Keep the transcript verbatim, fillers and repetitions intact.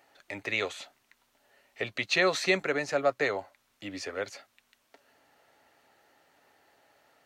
en tríos. El picheo siempre vence al bateo y viceversa.